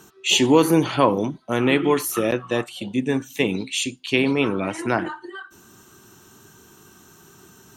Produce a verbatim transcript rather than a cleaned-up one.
She wasn't home. A neighbor said that he didn't think she came in last night.